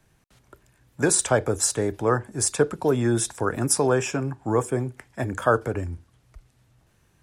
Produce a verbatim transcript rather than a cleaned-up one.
This type of stapler is typically used for insulation, roofing, and carpeting.